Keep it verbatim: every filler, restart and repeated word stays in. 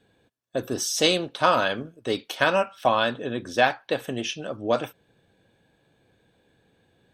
At the same time, they cannot find an exact definition of what a